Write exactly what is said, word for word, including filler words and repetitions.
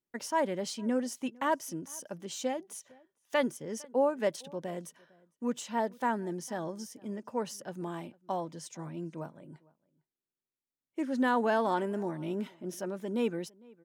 excited as she noticed the absence of the sheds, fences, or vegetable beds which had found themselves in the course of my all-destroying dwelling. It was now well on in the morning, and some of the neighbors